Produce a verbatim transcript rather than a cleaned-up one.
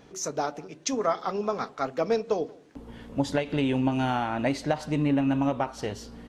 sa dating itsura ang mga kargamento. Most likely yung mga na-slash din nilang ng mga boxes